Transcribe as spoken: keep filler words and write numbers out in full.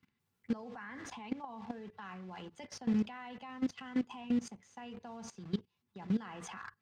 老闆請我去大圍積信街間餐廳食西多士飲奶茶